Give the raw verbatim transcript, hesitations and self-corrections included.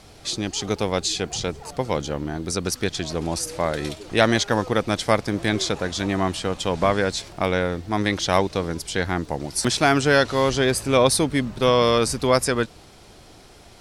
Nie przygotować się przed powodzią, jakby zabezpieczyć domostwa. I ja mieszkam akurat na czwartym piętrze, także nie mam się o co obawiać, ale mam większe auto, więc przyjechałem pomóc. Myślałem, że jako, że jest tyle osób i to sytuacja będzie